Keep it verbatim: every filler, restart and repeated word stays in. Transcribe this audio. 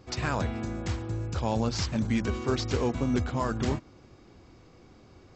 Metallic. Call us and be the first to open the car door.